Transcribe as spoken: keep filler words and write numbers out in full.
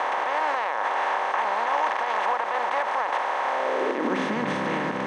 Been there. I knew things would have been different. Ever since then,